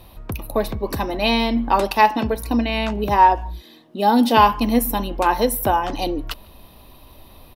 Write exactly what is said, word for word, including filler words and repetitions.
Of course, people coming in, all the cast members coming in. We have young Jock and his son. He brought his son, and